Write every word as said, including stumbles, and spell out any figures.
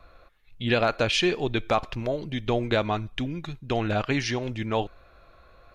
Il est rattaché au département du Donga Mantung dans la région du Nord.